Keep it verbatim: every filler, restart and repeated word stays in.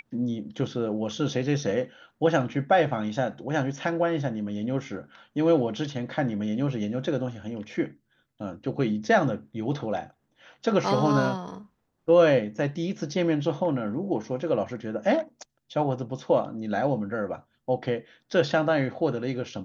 你就是我是谁谁谁，我想去拜访一下，我想去参观一下你们研究室，因为我之前看你们研究室研究这个东西很有趣，嗯，就会以这样的由头来。这个时候呢，哦，对，在第一次见面之后呢，如果说这个老师觉得，哎，小伙子不错，你来我们这儿吧，OK，这相当于获得了一个什